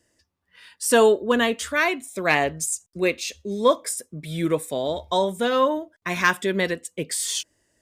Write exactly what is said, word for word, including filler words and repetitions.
So when I tried Threads, which looks beautiful, although I have to admit it's extremely